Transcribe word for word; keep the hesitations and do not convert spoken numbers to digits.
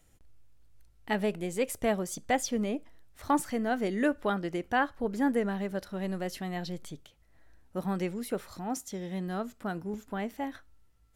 Avec des experts aussi passionnés, France Rénov est le point de départ pour bien démarrer votre rénovation énergétique. Rendez-vous sur france tiret rénov point gouv point f r.